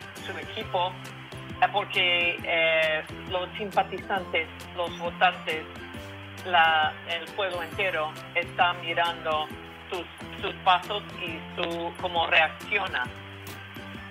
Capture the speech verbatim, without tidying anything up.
su equipo porque eh, los simpatizantes, los votantes, la, el pueblo entero está mirando sus, sus pasos y su cómo reacciona